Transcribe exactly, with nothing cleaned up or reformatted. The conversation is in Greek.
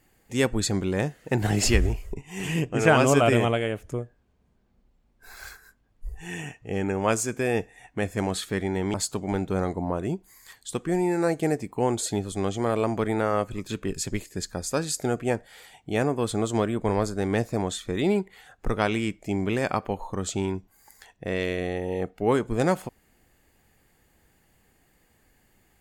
Τι που είσαι μπλε, εννοείς γιατί. Είσαι ανόλα ρε μαλάκα γι' αυτό. Ονομάζεται μεθεμοσφαιριναιμία, ας το πούμε το ένα κομμάτι, στο οποίο είναι ένα γενετικό συνήθως νόσημα, αλλά μπορεί να οφείλεται σε επίκτητες καταστάσεις, στην οποία η άνοδος ενός μορίου που ονομάζεται μεθεμοσφαιρίνη προκαλεί την μπλε απόχρωση ε, που, που δεν αφορά.